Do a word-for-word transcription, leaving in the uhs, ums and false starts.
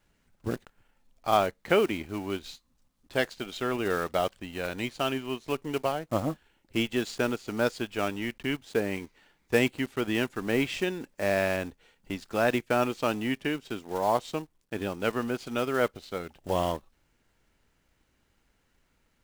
Rick? Uh, Cody, who was texted us earlier about the uh, Nissan he was looking to buy, uh-huh. he just sent us a message on YouTube saying, thank you for the information, and he's glad he found us on YouTube, says we're awesome, and he'll never miss another episode. Wow.